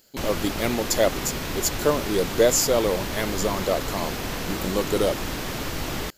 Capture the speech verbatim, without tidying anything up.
Of the Emerald Tablets. It's currently a bestseller on Amazon dot com. You can look it up.